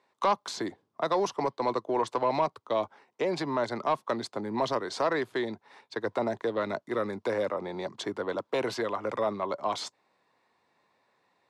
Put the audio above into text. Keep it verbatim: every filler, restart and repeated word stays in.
Kaksi aika uskomattomalta kuulostavaa matkaa ensimmäisen Afganistanin Mazar-i-Sharifiin sekä tänä keväänä Iranin Teheranin ja siitä vielä Persialahden rannalle asti.